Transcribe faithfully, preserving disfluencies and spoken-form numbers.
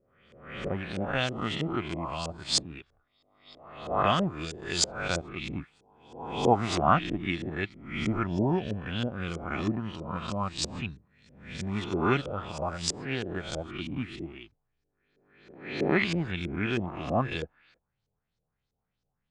is effectief. Op het laatste is het vermoeden om in een verhouding te elkaar te zien. Mens behoort een gebalanceerde perspectief te hebben. Ooit zijn die behoeften en verwanten